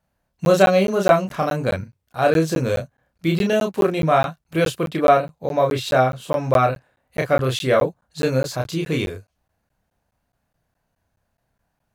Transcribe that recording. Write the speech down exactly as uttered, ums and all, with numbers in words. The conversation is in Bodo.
मोजाङै मोजां थानांगोन आरो जोङो बिदिनो पुर्निमा, बृहस्पतिबार, अमाबस्या, समबार, एकादशियाव जोङो साथि होयो।